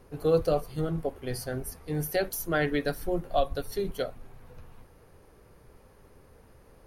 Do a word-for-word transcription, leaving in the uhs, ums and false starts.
With the growth of human populations, insects might be the food of the future.